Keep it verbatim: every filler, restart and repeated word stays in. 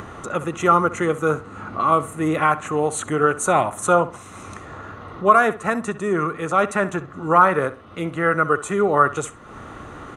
of the geometry of the of the actual scooter itself. So what I tend to do is I tend to ride it in gear number two, or just